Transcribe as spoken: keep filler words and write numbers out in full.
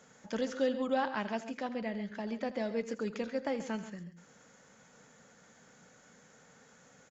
Jatorrizko helburua argazki kameraren kalitatea hobetzeko ikerketa izan zen.